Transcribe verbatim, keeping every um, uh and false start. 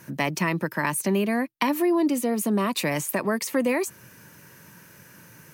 Bedtime procrastinator? Everyone deserves a mattress that works for their